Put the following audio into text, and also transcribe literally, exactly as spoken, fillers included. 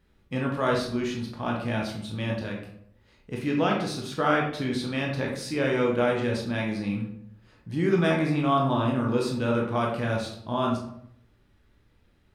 Enterprise Solutions podcast from Symantec. If you'd like to subscribe to Symantec's C I O Digest magazine, view the magazine online, or listen to other podcasts on